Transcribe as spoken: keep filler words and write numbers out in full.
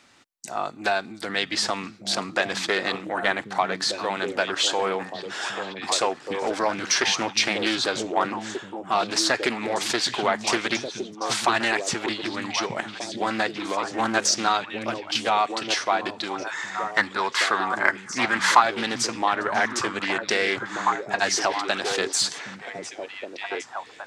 Uh, that there may be some some benefit in organic products grown in better soil. So overall nutritional changes as one. Uh, the second, more physical activity. Find an activity you enjoy, one that you love, one that's not a job to try to do, and build from there. Even five minutes of moderate activity a day has health benefits.